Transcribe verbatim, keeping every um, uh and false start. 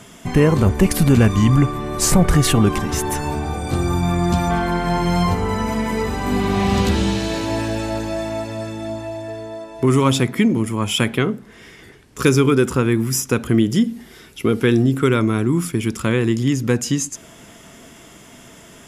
Terre d'un texte de la Bible centré sur le Christ. Bonjour à chacune, bonjour à chacun. Très heureux d'être avec vous cet après-midi. Je m'appelle Nicolas Mahalouf et je travaille à l'église baptiste.